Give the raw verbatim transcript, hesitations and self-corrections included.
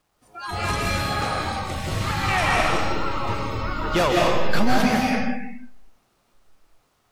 Yo, come over here.